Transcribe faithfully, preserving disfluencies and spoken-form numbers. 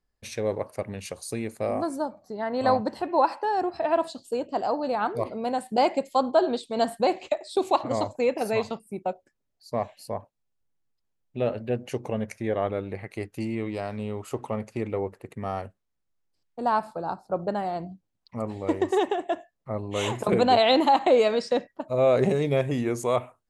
الشباب أكثر من شخصية ف بالضبط، يعني لو آه، بتحب واحدة روح اعرف شخصيتها الأول يا عم، صح، مناسباك اتفضل، مش مناسباك شوف واحدة آه، شخصيتها زي صح، شخصيتك. صح، صح. لا جد شكرا كثير على اللي حكيتيه، ويعني وشكرا كثير لوقتك معي. العفو، العفو، ربنا يعينها. الله يس الله ربنا يسعدك. يعينها هي مش أنت. آه، هنا هي صح.